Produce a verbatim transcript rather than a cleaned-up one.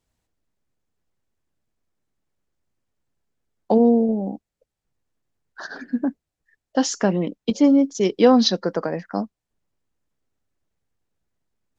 おー、確かに、いちにちよん食とかですか？